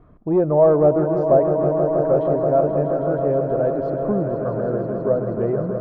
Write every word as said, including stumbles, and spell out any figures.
Leonora rather dislikes me because she's got it in her head that I disapprove of her marriage with Rodney Bayham.